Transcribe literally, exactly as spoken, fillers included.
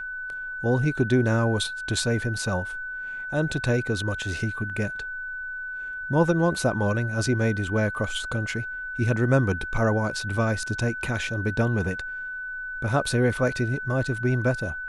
All he could do now was to save himself, and to take as much as he could get. More than once that morning, as he made his way across the country, he had remembered Parrawhite's advice to take cash and be done with it. Perhaps, he reflected, it might have been better,